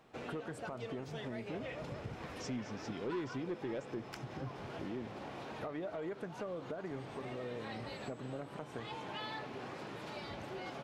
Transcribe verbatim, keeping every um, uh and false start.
Creo que es Panteón. Sí, sí, sí. Oye, sí, le pegaste. Bien. Había, había pensado Dario por lo de la primera frase.